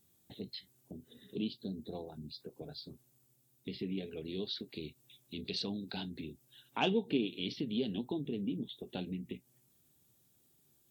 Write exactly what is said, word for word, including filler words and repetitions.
fecha, cuando Cristo entró a nuestro corazón. Ese día glorioso que empezó un cambio, algo que ese día no comprendimos totalmente.